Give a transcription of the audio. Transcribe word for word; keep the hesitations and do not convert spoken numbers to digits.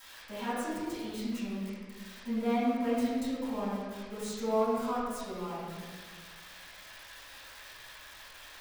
They had something to eat and drink, and then went into a corner where straw and carpets were lying.